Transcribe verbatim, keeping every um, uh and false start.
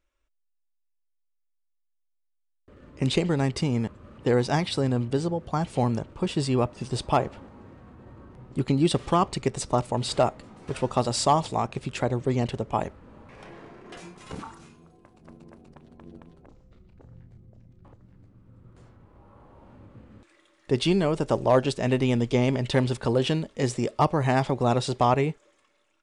In chamber nineteen, there is actually an invisible platform that pushes you up through this pipe. You can use a prop to get this platform stuck, which will cause a soft lock if you try to re-enter the pipe. Did you know that the largest entity in the game in terms of collision is the upper half of GLaDOS's body?